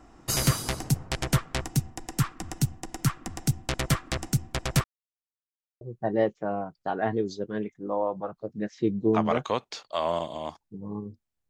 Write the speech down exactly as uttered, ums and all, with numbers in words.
ثلاثة بتاع الأهلي والزمالك اللي هو بركات جت فيه بتاع الجون ده. بركات اه اه آه.